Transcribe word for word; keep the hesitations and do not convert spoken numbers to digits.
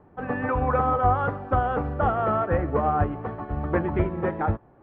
Allora lascia stare guai,